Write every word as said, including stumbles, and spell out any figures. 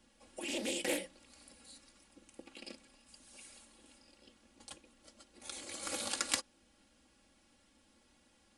We need it.